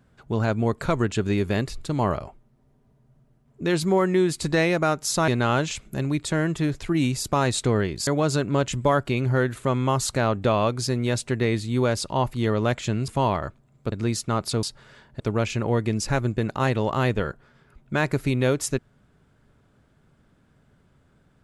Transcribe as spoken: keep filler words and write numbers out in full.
We'll have more coverage of the event tomorrow. There's more news today about espionage, and we turn to three spy stories. There wasn't much barking heard from Moscow dogs in yesterday's U S off-year elections far, but at least not so. The Russian organs haven't been idle either. McAfee notes that